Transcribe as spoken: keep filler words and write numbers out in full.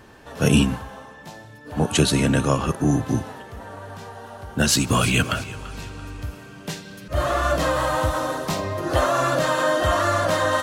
و این معجزه نگاه او بود، نه زیبایی من.